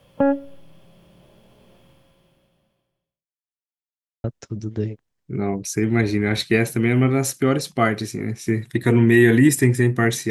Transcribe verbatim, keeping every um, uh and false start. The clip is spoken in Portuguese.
Tá tudo daí. Não, você imagina, eu acho que essa também é uma das piores partes, assim, né? Você fica no meio ali, você tem que ser imparcial.